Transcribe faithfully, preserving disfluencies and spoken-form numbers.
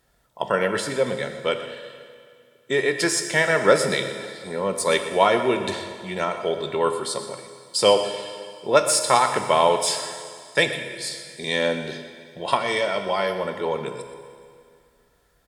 I'll probably never see them again. But it, it just kind of resonated. You know, it's like, why would you not hold the door for somebody? So let's talk about thank yous and why, uh, why I want to go into this.